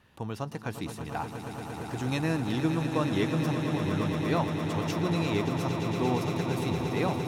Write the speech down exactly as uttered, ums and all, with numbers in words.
제품을 선택할 수 있습니다. 그 중에는 일 금융권 예금 상품은 물론이고요. 저축은행의 예금 상품도 선택할 수 있는데요.